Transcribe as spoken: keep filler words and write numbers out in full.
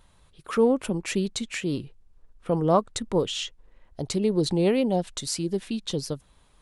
He crawled from tree to tree, from log to bush, until he was near enough to see the features of